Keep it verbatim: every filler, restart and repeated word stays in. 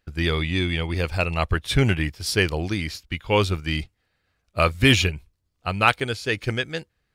the O U, you know, we have had an opportunity, to say the least, because of the uh, vision. I'm not going to say commitment,